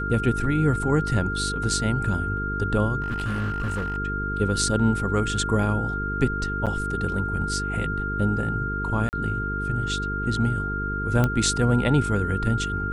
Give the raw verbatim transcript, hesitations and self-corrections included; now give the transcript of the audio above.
After three or four attempts of the same kind, the dog became provoked, gave a sudden ferocious growl, bit off the delinquent's head, and then quietly finished his meal. Without bestowing any further attention,